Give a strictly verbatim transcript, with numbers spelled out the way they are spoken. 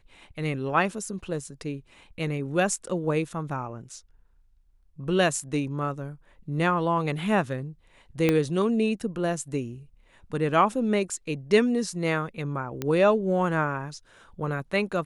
and a life of simplicity and a rest away from violence. Bless thee, Mother, now long in heaven. There is no need to bless thee, but it often makes a dimness now in my well-worn eyes when I think of